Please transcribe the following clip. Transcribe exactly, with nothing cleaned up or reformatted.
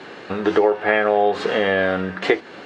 the door panels and kick